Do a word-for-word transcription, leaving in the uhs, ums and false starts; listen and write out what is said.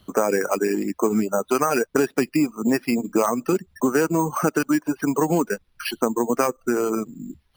ale economiei naționale, respectiv nefiind granturi, guvernul a trebuit să se împrumute și s-a împrumutat